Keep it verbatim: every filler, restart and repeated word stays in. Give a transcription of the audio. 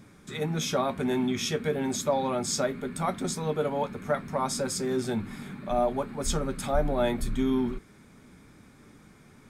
in the shop, and then you ship it and install it on site. But talk to us a little bit about what the prep process is, and uh, what, what sort of a timeline to do